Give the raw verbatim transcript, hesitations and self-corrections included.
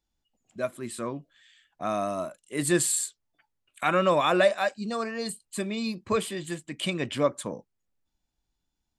Definitely so. Uh, it's just, I don't know. I like, I, you know what it is? To me, Pusha is just the king of drug talk.